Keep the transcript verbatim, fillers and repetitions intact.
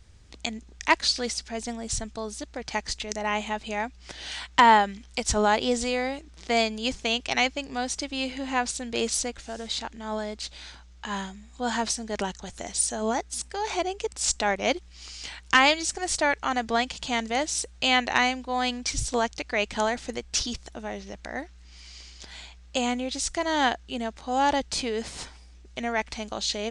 and actually surprisingly simple zipper texture that I have here. Um, it's a lot easier than you think, and I think most of you who have some basic Photoshop knowledge um, will have some good luck with this. So let's go ahead and get started. I'm just going to start on a blank canvas, and I'm going to select a gray color for the teeth of our zipper. And you're just going to, you know, pull out a tooth in a rectangle shape.